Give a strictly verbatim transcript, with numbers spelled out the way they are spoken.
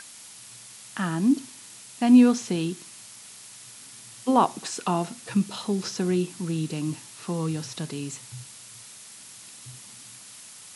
And then you will see blocks of compulsory reading for your studies.